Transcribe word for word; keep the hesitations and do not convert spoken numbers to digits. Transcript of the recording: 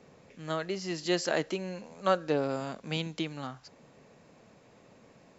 No, this is just I think not the main team lah.